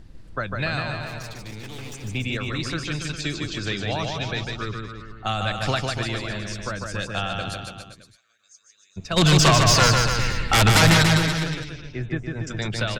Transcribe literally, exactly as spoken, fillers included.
Fred now, thanks to the Middle East Media Research Institute, which is a Washington-based group uh, that collects video and spreads it. Uh, that was intelligence officer. Uh, the is distancing himself